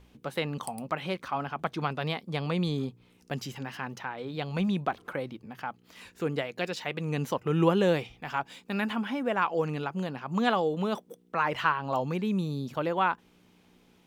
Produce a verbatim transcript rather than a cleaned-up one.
เปอร์เซ็นต์ของประเทศเขานะครับปัจจุบันตอนนี้ยังไม่มีบัญชีธนาคารใช้ยังไม่มีบัตรเครดิตนะครับส่วนใหญ่ก็จะใช้เป็นเงินสดล้วนๆเลยนะครับดังนั้นทำให้เวลาโอนเงินรับเงินนะครับเมื่อเราเมื่อปลายทางเราไม่ได้มีเขาเรียกว่า